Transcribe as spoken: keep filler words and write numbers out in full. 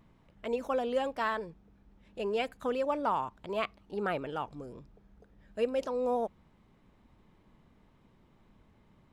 อันนี้คนละเรื่องกันอย่างเงี้ยเขาเรียกว่าหลอกอันเนี้ยอีใหม่มันหลอกมึงเฮ้ยไม่ต้องโง่